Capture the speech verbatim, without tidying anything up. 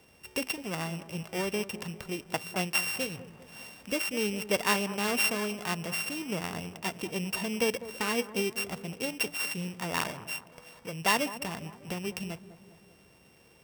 This is wrong in order to complete the French scene. This means that I am now showing on the seam line at the intended five eighths of an inch seam allowance. When that is done, then we can